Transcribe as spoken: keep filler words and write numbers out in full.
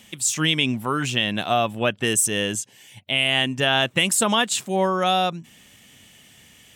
streaming version of what this is. And uh, thanks so much for um,